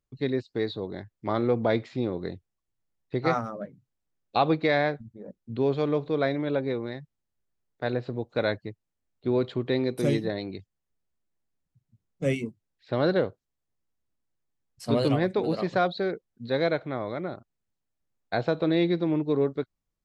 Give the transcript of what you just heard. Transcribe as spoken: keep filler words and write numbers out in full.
के लिए स्पेस हो गए, मान लो बाइक्स ही हो गई। ठीक है। हाँ हाँ भाई। अब क्या है, जी भाई। दो सौ लोग तो लाइन में लगे हुए हैं पहले से बुक करा के, कि वो छूटेंगे तो ये सही। जाएंगे। सही है। समझ रहे हो? तो समझ रहा हूँ तुम्हें तो समझ उस रहा हूँ। हिसाब से जगह रखना होगा ना। ऐसा तो नहीं है कि तुम उनको रोड पे